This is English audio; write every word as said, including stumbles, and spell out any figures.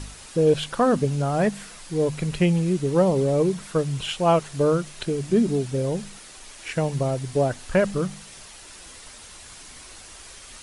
This carving knife will continue the railroad from Slouchburg to Doodleville, shown by the black pepper.